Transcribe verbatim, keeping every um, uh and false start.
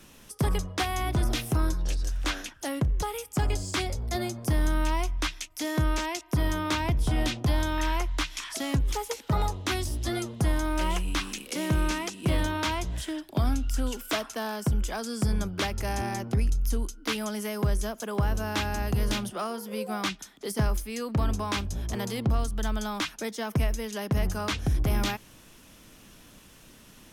Took it bad just for fun. Everybody talking shit and they doing right, doing right, doing right, you doing right. Saying plastic on my wrist and they doing right, doing right, doing right, you. One, two, fat thighs, some trousers and a black eye. Three, two, three, only say what's up for the Wi-Fi. Guess I'm supposed to be grown. This how I feel, bone to bone. And I did post, but I'm alone. Rich off catfish like Petco. Damn right.